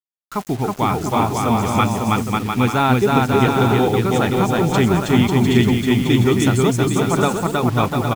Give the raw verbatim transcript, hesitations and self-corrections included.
khắc phục hậu quả và xâm nhập mặn. Ngoài ra, tiếp tục thực hiện đồng bộ các giải pháp công trình, công trình, định hướng sản xuất, hoạt động, hoạt động, hoạt động.